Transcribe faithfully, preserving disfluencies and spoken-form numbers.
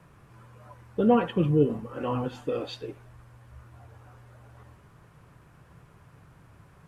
The night was warm, and I was thirsty.